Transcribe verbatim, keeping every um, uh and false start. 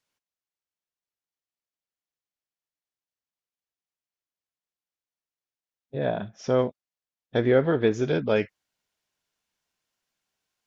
Yeah. So have you ever visited like